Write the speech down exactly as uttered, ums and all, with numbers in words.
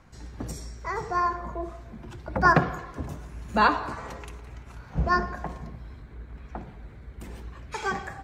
Barco. Barco. Barco? Barco.